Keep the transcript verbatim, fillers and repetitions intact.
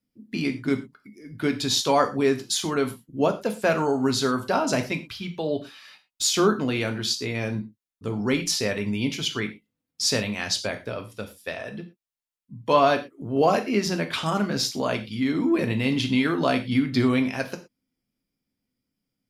be a good good to start with sort of what the Federal Reserve does. I think people certainly understand the rate setting, the interest rate setting aspect of the Fed. But what is an economist like you and an engineer like you doing at the